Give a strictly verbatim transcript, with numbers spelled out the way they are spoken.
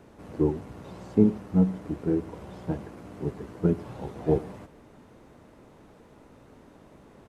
though, seemed not to be very concerned with the threat of war.